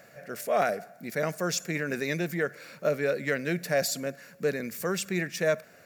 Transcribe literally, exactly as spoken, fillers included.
chapter five. You found First Peter near the end of your, of your New Testament, but in First Peter chapter